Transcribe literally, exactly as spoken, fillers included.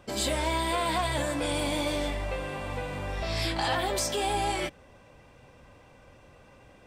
Drowning, I'm scared.